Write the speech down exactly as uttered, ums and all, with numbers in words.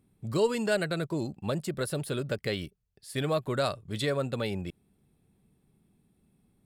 గోవిందా నటనకు మంచి ప్రశంసలు దక్కాయి, సినిమా కూడా విజయవంతమయింది.